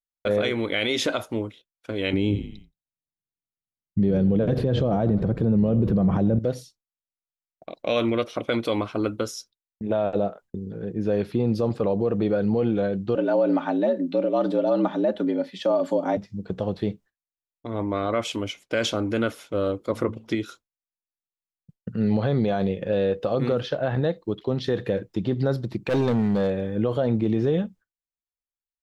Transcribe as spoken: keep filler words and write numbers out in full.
في اي مول؟ يعني ايه شقه في مول؟ يعني ايه؟ بيبقى المولات فيها شقق عادي، انت فاكر ان المولات بتبقى محلات بس؟ اه، المولات حرفيا بتبقى محلات بس. لا لا، زي في نظام في العبور، بيبقى المول الدور الاول محلات، الدور الارضي والاول محلات، وبيبقى في شقق فوق عادي ممكن تاخد فيه. آه، ما اعرفش، ما شفتهاش عندنا في كفر بطيخ. المهم يعني آه، تأجر مم. شقة هناك وتكون شركة تجيب ناس بتتكلم آه، لغة إنجليزية،